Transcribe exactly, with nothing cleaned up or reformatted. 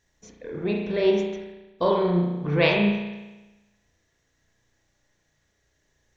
replaced Holmgren